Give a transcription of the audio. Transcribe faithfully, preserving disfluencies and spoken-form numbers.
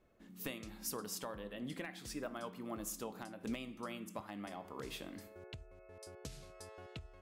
thing sort of started. And you can actually see that my O P one is still kind of the main brains behind my operation.